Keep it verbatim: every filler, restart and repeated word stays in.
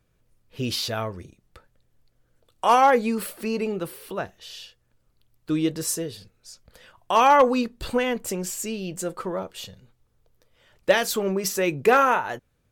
he shall reap. Are you feeding the flesh through your decisions? Are we planting seeds of corruption? That's when we say, God,